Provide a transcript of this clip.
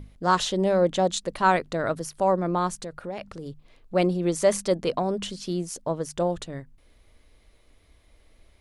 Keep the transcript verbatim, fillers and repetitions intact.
Lacheneur judged the character of his former master correctly when he resisted the entreaties of his daughter.